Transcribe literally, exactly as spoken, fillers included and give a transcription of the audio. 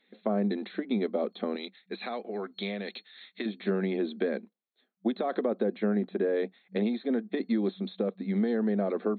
find intriguing about Tony is how organic his journey has been. We talk about that journey today, and he's going to hit you with some stuff that you may or may not have heard